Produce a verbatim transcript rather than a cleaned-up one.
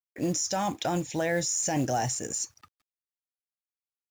and stomped on Flair's sunglasses.